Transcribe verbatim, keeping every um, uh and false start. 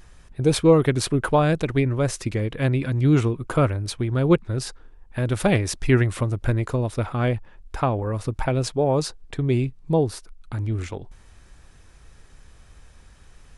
In this work, it is required that we investigate any unusual occurrence we may witness, and a face peering from the pinnacle of the high tower of the palace was, to me, most unusual.